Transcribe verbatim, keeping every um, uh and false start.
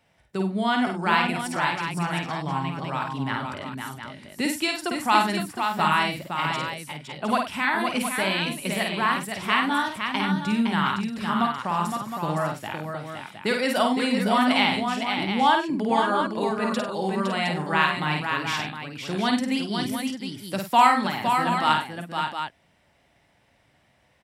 the one ragged stretch running along the Rocky Mountains. This gives the province five edges. And what Karen is saying is that rats cannot and do not come across four of them. There is only one edge, one border open to overland rat migration, the one to the east, the farmlands that abut